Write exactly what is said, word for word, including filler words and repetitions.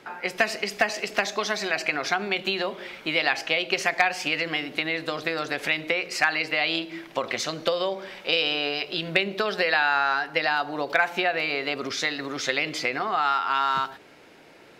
Estas, estas, estas cosas en las que nos han metido y de las que hay que sacar, si eres, tienes dos dedos de frente, sales de ahí, porque son todo eh, inventos de la, de la burocracia de, de Brusel, bruselense, ¿no? A, a